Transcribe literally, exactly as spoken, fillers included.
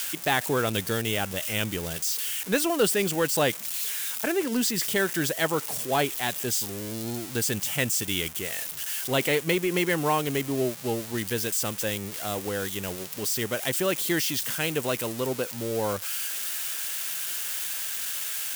backward on the gurney out of the ambulance. And this is one of those things where it's like, I don't think Lucy's character is ever quite at this this intensity again. Like, I, maybe maybe I'm wrong, and maybe we'll we'll revisit something uh, where, you know, we'll, we'll see her. But I feel like here she's kind of like a little bit more